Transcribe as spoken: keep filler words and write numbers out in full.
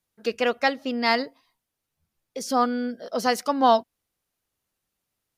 que creo que al final son, o sea, es como